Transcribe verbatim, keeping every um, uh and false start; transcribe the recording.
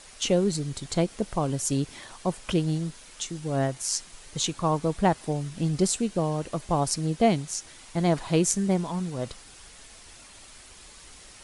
chosen to take the policy of clinging towards the Chicago platform in disregard of passing events, and have hastened them onward.